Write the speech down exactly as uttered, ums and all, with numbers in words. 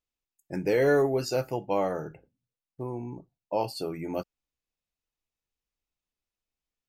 And there was Ethelbald, whom also you must